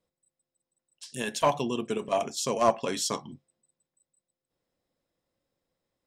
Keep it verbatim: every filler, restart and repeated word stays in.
and talk a little bit about it. So I'll play something.